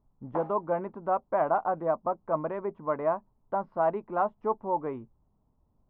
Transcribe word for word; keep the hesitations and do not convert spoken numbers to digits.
ਜਦੋਂ ਗਣਿਤ ਦਾ ਭੈੜਾ ਅਧਿਆਪਕ ਕਮਰੇ ਵਿੱਚ ਵੜਿਆ ਤਾਂ ਸਾਰੀ ਕਲਾਸ ਚੁੱਪ ਹੋ ਗਈ।